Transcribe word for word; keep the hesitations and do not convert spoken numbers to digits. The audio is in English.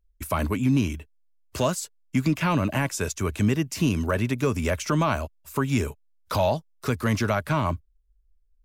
you find what you need. Plus, you can count on access to a committed team ready to go the extra mile for you. Call, click Grainger dot com,